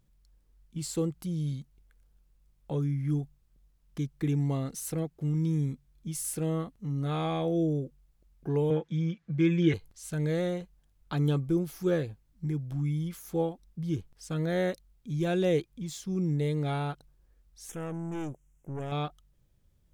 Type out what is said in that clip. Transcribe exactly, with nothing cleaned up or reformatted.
ison ti oyo keklema sran kuni, isran ngao klo ibelie. Sange anyabeufue mebui fo bie. Sange iyale isu nenga sran meu kwa